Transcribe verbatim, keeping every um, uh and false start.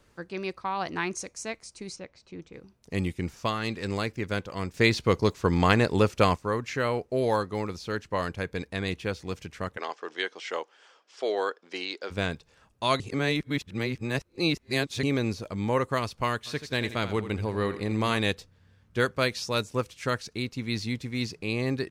or give me a call at nine six six, two six two two. And you can find and like the event on Facebook. Look for Minot Liftoff Roadshow, or go into the search bar and type in M H S Lifted Truck and Off-Road Vehicle Show for the event. Siemens Motocross Park, six ninety-five Woodman Hill Road in Minot. Dirt bikes, sleds, lift trucks, A T Vs, U T Vs, and